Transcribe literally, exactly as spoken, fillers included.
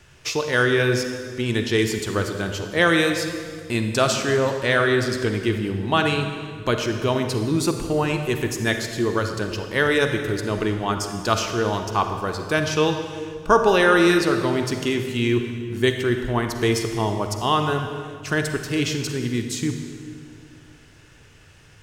Commercial areas being adjacent to residential areas. Industrial areas is going to give you money, but you're going to lose a point if it's next to a residential area because nobody wants industrial on top of residential. Purple areas are going to give you victory points based upon what's on them. Transportation is going to give you two